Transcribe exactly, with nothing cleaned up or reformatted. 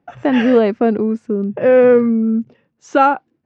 fandt vi ud af for en uge siden. Øhm, så